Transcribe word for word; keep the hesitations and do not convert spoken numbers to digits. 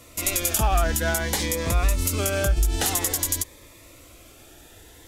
Hard down here, I swear.